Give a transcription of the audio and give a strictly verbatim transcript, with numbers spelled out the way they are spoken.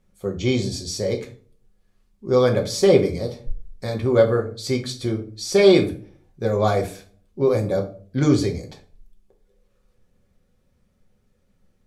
for Jesus' sake, will end up saving it, and whoever seeks to save their life will end up losing it.